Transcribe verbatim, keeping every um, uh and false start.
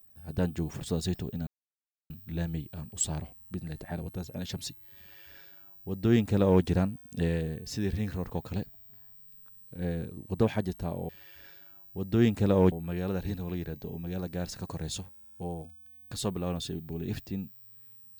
haddaan joogo fursada sayto inaan laamay aan u saaro bidna taala wadaas aan shamsi wadooyin kale oo jiraan ee sidii ring road ko kale ee wado waxa jirta oo wadooyin kale oo magaalada ring road la yiraahdo oo magaalada Gaarisa ka koreyso oo ka soo bilaabanayo boole iftiin